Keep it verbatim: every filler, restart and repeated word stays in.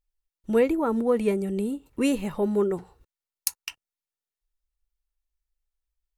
Mweri wa Muoria nyoni wi heho muno.